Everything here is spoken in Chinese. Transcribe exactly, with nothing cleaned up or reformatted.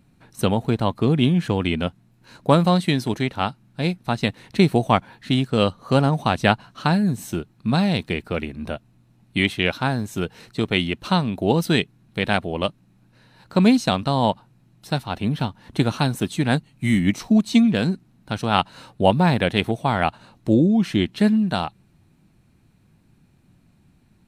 怎么会到格林手里呢？官方迅速追查，哎，发现这幅画是一个荷兰画家汉斯卖给格林的，于是汉斯就被以叛国罪被逮捕了。可没想到，在法庭上，这个汉斯居然语出惊人，他说呀，我卖的这幅画啊，不是真的。